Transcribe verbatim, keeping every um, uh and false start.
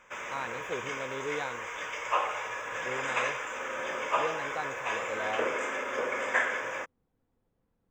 อ่านหนังสือพิมพ์วันนี้หรือยังรู้ไหมเรื่องนั้นจันข่าวไปแล้ว